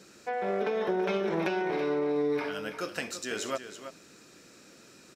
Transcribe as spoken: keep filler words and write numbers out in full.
And a good thing to do as well